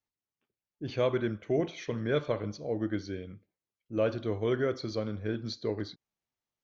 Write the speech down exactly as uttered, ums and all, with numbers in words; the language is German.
Ich habe dem Tod schon mehrfach ins Auge gesehen, leitete Holger zu seinen Heldenstorys